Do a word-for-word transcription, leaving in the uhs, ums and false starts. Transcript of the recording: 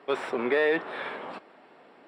Um Geld.